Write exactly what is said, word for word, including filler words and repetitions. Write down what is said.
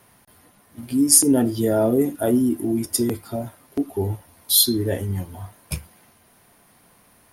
bw izina ryawe Ayi Uwiteka kuko gusubira inyuma